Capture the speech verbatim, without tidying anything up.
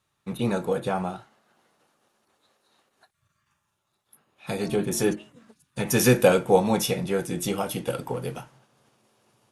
邻近的国家吗？还是就只是，呃只是德国目前就只计划去德国，对吧？